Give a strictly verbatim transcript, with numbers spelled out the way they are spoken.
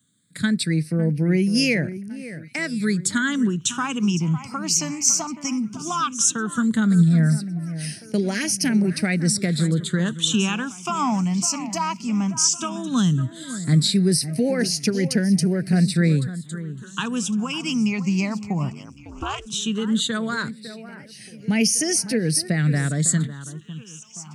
country for over a year. Every time we try to meet in person, something blocks her from coming here. The last time we tried to schedule a trip, she had her phone and some documents stolen, and she was forced to return to her country. I was waiting near the airport, but she didn't show up. My sisters found out I sent